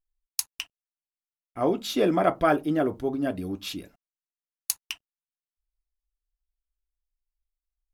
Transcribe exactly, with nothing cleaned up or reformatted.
Auchiel mar apal inyalo pog nyadi auchiel.